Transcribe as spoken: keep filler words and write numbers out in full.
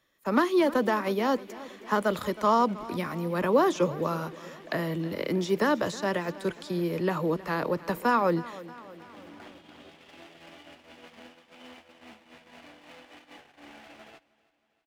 فما هي تداعيات هذا الخطاب يعني ورواجه وانجذاب الشارع التركي له والتفاعل؟